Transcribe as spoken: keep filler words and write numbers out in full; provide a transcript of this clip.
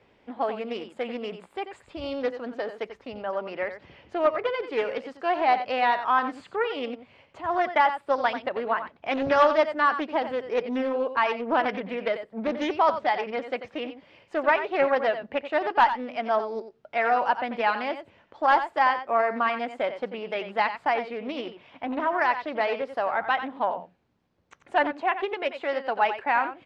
hole you need. So you need sixteen, this one says sixteen millimeters. So what we're going to do is just go ahead and on screen tell it that's the length that we want. And no, that's not because it, it knew I wanted to do this. The default setting is sixteen. So right here where the picture of the button and the arrow up and down is, plus that or minus it to be the exact size you need. And now we're actually ready to sew our buttonhole. So I'm checking to make sure that the white crown